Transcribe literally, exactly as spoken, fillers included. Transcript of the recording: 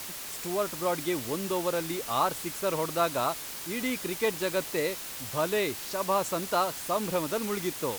Stuart ಬ್ರಾಡ್ಗೆ ಒಂದ್ ಓವರಲ್ಲಿ R sixer ಹೊಡ್ದಾಗ ಇಡೀ cricket ಜಗತ್ತೇ ಭಲೇ ಶಭಾಸ್ ಅಂತ ಸಂಭ್ರಮದಲ್ ಮುಳ್ಗಿತ್ತು.